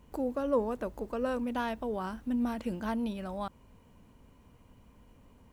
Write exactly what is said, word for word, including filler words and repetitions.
กูก็รู้แต่กูก็เลิกไม่ได้ปะวะมันมาถึงขั้นนี้แล้วอะ